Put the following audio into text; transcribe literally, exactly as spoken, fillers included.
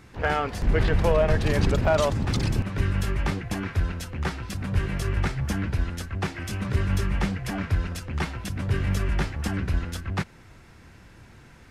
Pounds. Put your full energy into the pedals.